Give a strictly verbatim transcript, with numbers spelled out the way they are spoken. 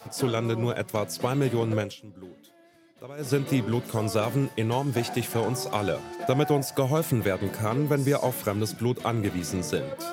Hierzulande nur etwa zwei Millionen Menschen Blut. Dabei sind die Blutkonserven enorm wichtig für uns alle, damit uns geholfen werden kann, wenn wir auf fremdes Blut angewiesen sind.